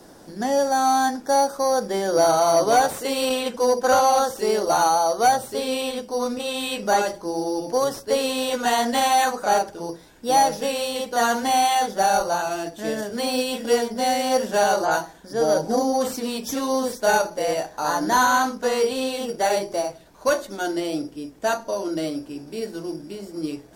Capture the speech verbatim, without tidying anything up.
Миланка ходила, Васильку просила, Васильку, мій батьку, пусти мене в хатку. Я жита не жала, чесних не держала, золоту свічу ставте, а нам пиріг дайте. Хоч маленький та повненький, без рук, без ніг.